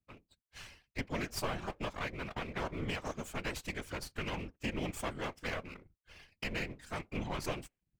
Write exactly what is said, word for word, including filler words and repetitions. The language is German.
Die Polizei hat nach eigenen Angaben mehrere Verdächtige festgenommen, die nun verhört werden. In den Krankenhäusern